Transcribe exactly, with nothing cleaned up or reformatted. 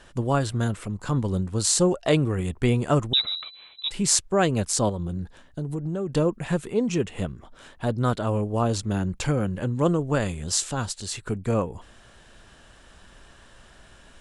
The wise man from Cumberland was so angry at being outwitted, he sprang at Solomon, and would no doubt have injured him, had not our wise man turned and run away as fast as he could go.